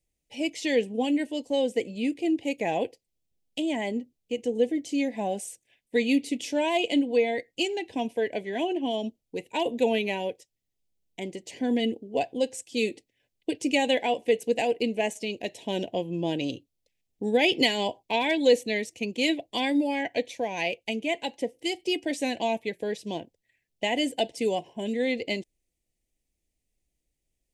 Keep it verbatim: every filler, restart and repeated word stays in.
pictures, wonderful clothes that you can pick out and get delivered to your house for you to try and wear in the comfort of your own home without going out, and determine what looks cute. Put together outfits without investing a ton of money. Right now, our listeners can give Armoire a try and get up to fifty percent off your first month. That is up to one hundred